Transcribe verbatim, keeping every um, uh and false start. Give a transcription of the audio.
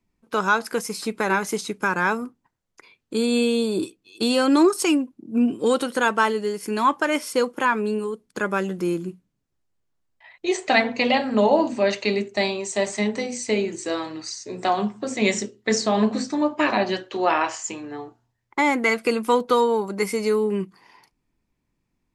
Doutor House que eu assisti, parava, assisti, parava. E, e eu não sei outro trabalho dele, assim, não apareceu pra mim outro trabalho dele. Estranho, porque ele é novo, acho que ele tem sessenta e seis anos. Então, tipo assim, esse pessoal não costuma parar de atuar assim, não. É, deve que ele voltou, decidiu.